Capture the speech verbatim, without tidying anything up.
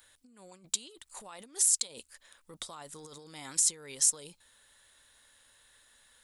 "No, indeed, quite a mistake," replied the little man seriously.